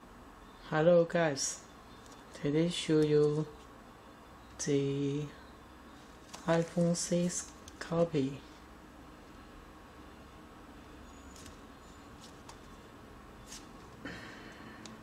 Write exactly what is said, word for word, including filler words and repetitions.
Hello guys, today show you the iPhone six copy.